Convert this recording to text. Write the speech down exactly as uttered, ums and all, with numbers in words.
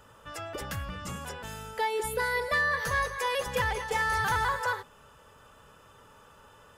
कैसा ना है कै चाचा